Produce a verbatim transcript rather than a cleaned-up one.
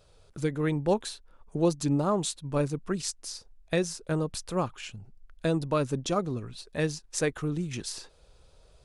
The green box was denounced by the priests as an obstruction and by the jugglers as sacrilegious.